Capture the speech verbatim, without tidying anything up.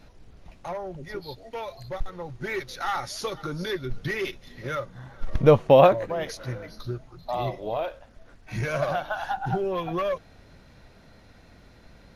I don't give a fuck about no bitch. I suck a nigga dick. Yeah. The fuck? Oh, extended clip of dick. Uh, what? Yeah. Pull up.